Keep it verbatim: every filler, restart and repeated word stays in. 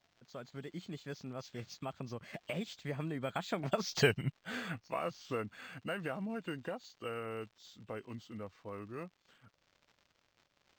So als würde ich nicht wissen, was wir jetzt machen. So, echt? Wir haben eine Überraschung. Was denn? Was denn? Nein, wir haben heute einen Gast äh, bei uns in der Folge.